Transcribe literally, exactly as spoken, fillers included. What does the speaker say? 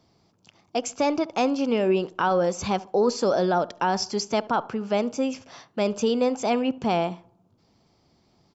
Extended engineering hours have also allowed us to step up preventive maintenance and repair.